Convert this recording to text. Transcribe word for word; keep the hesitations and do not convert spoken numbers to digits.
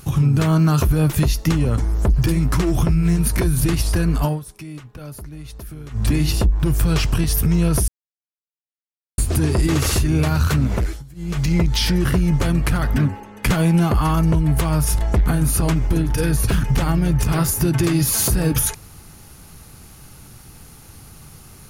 Und danach werf ich dir den Kuchen ins Gesicht, denn ausgeht das Licht für dich. Du versprichst mir's, ich lachen wie die Jury beim Kacken. Keine Ahnung, was ein Soundbild ist, damit hast du dich selbst